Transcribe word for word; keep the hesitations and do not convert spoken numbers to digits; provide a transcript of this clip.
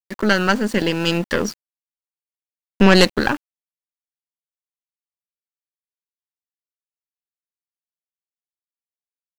moléculas, masas, elementos. Molécula.